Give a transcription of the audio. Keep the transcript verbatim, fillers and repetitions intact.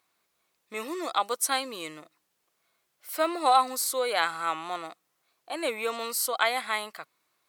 Mihunu abotan mienu. Fam hɔ ahosuo yɛ ahahammono, ɛna wiem nso ayɛ hann kakra.